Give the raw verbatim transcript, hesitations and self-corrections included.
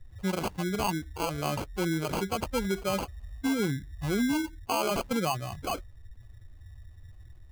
correspondran a les universitats públiques i un mínim a les privades.